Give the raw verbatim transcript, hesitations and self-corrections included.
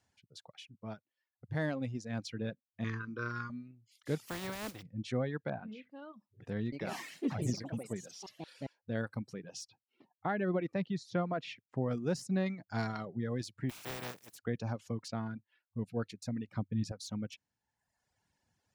to this question, but apparently he's answered it, and um, good for you, Andy. Enjoy your badge. There you go. There you go. Oh, he's a completist. They're a completist. All right, everybody. Thank you so much for listening. Uh, we always appreciate it. It's great to have folks on who have worked at so many companies, have so much